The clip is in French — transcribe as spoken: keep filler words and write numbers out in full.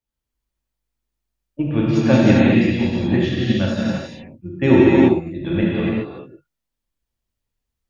On peut distinguer les questions de légitimation, de théorie et de méthode.